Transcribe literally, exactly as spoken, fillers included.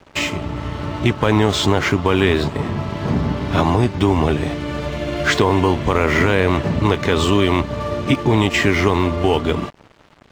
и понес наши болезни. А мы думали, что он был поражаем, наказуем и уничижен Богом.